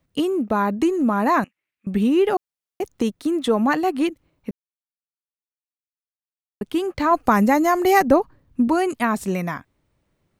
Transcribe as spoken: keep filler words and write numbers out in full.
ᱤᱧ ᱵᱟᱨ ᱫᱤᱱ ᱢᱟᱲᱟᱝ ᱵᱷᱤᱲ ᱚᱠᱛᱚ ᱨᱮ ᱛᱤᱠᱤᱱ ᱡᱚᱢᱟᱜ ᱞᱟᱹᱜᱤᱫ ᱯᱟᱨᱠᱤᱝ ᱴᱷᱟᱶ ᱯᱟᱸᱡᱟ ᱧᱟᱢ ᱨᱮᱭᱟᱜ ᱫᱚ ᱵᱟᱹᱧ ᱟᱸᱥ ᱞᱮᱱᱟ ᱾